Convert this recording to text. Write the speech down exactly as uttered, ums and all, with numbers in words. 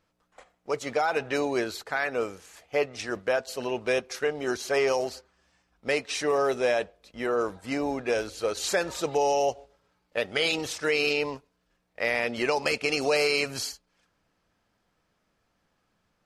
What you got to do is kind of hedge your bets a little bit, trim your sails, make sure that you're viewed as uh, sensible and mainstream, and you don't make any waves.